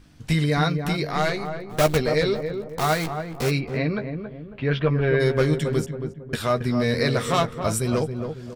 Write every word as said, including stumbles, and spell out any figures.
טיליאן, T-I-L-L-I-A-N, כי יש גם ביוטיוב אחד עם L אחת, אז זה לא.